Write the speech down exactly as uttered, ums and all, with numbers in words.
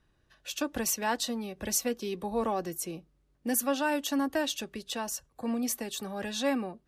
що присвячені Пресвятій Богородиці. Незважаючи на те, що під час комуністичного режиму